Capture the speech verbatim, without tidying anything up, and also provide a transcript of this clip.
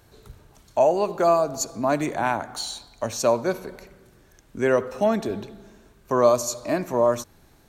All of God's mighty acts are salvific. They are appointed for us and for our